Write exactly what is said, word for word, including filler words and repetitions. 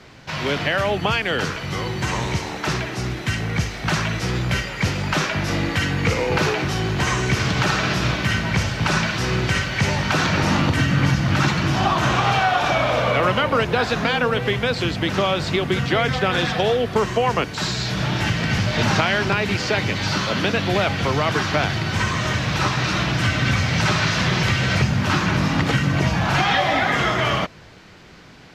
with Harold Miner. Remember, it doesn't matter if he misses because he'll be judged on his whole performance. Entire ninety seconds. A minute left for Robert Pack.